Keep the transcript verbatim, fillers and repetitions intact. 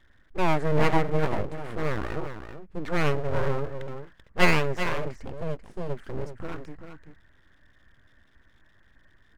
There's another world to fly. He drank the wine. Larry's eyes taking a heave from his pocket.